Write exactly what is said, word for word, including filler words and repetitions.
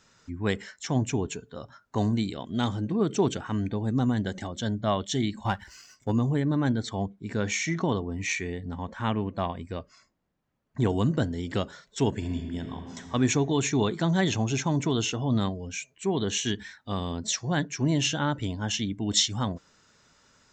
一位创作者的功力哦。那很多的作者他们都会慢慢的挑战到这一块，我们会慢慢的从一个虚构的文学，然后踏入到一个有文本的一个作品里面哦。好比说过去我刚开始从事创作的时候呢，我做的是呃，除除念师阿平，它是一部奇幻